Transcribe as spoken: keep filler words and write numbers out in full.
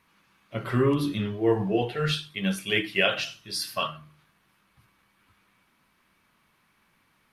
A cruise in warm waters in a sleek yacht is fun.